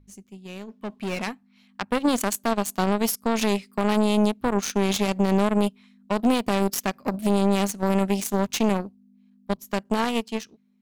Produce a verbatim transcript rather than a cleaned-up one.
Univerzity Yale popiera a pevne zastáva stanovisko, že ich konanie neporušuje žiadne normy, odmietajúc tak obvinenia z vojnových zločinov. Podstatná je tiež